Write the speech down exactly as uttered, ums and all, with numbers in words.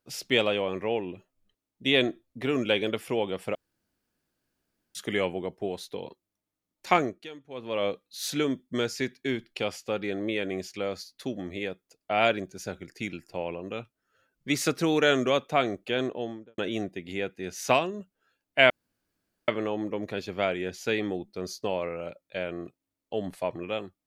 spelar jag en roll? Det är en grundläggande fråga för skulle jag våga påstå. Tanken på att vara slumpmässigt utkastad i en meningslös tomhet är inte särskilt tilltalande. Vissa tror ändå att tanken om denna integritet är sann, även om de kanske värjer sig mot den snarare än omfamnar den.